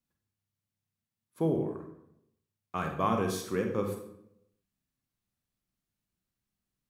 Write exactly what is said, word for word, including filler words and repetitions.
Four. I bought a strip of